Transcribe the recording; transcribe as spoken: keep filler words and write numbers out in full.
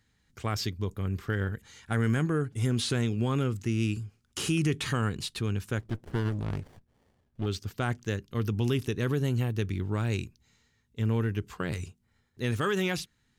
classic book on prayer. I remember him saying one of the key deterrents to an effective prayer life was the fact that, or the belief that everything had to be right in order to pray. And if everything has